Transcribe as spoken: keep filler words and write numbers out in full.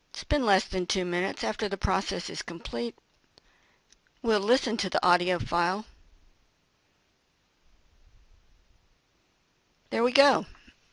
It's been less than two minutes. After the process is complete, we'll listen to the audio file. There we go.